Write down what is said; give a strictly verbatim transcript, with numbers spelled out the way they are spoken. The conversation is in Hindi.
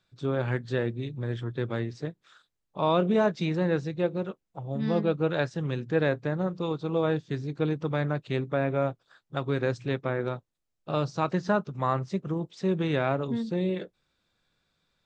जो है हट जाएगी मेरे छोटे भाई से। और भी यार चीजें जैसे कि अगर होमवर्क हम्म। अगर ऐसे मिलते रहते हैं ना, तो चलो भाई फिजिकली तो भाई ना खेल पाएगा ना कोई रेस्ट ले पाएगा, अ, साथ ही साथ मानसिक रूप से भी यार हम्म। उससे